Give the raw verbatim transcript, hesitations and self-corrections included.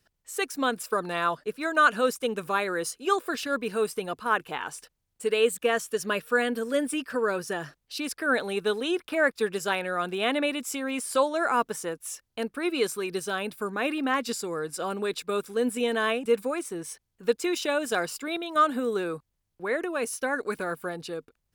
Six months from now, if you're not hosting The Virus, you'll for sure be hosting a podcast. Today's guest is my friend Lindsay Carrozza. She's currently the lead character designer on the animated series Solar Opposites, and previously designed for Mighty Magiswords, on which both Lindsay and I did voices. The two shows are streaming on Hulu. Where do I start with our friendship?